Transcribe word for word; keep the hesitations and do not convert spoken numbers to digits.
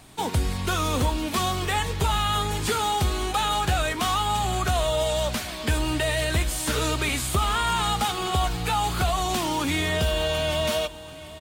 Từ hùng vương đến quang trung bao đời máu đổ, đừng để lịch sử bị xóa bằng một câu khẩu hiệu.